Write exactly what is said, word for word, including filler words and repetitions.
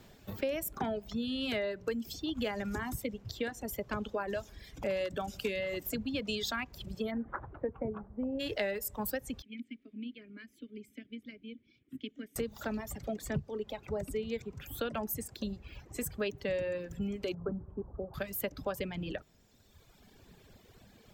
Fait, ce qu'on vient euh, bonifier également, c'est des kiosques à cet endroit-là. Euh, donc, euh, tu sais, oui, il y a des gens qui viennent socialiser. Euh, ce qu'on souhaite, c'est qu'ils viennent s'informer également sur les services de la ville, ce qui est possible, comment ça fonctionne pour les cartes loisirs et tout ça. Donc, c'est ce qui, c'est ce qui va être euh, venu d'être bonifié pour euh, cette troisième année-là.